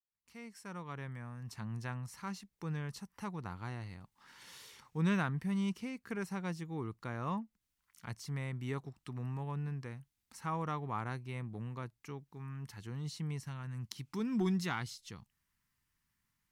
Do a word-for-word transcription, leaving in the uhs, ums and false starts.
케이크 사러 가려면 장장 사십 분을 차 타고 나가야 해요. 오늘 남편이 케이크를 사가지고 올까요? 아침에 미역국도 못 먹었는데 사오라고 말하기엔 뭔가 조금 자존심이 상하는 기분 뭔지 아시죠?